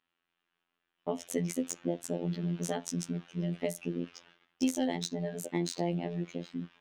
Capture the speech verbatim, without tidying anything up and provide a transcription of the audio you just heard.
Oft sind die Sitzplätze unter den Besatzungsmitgliedern festgelegt. Dies soll ein schnelleres Einsteigen ermöglichen.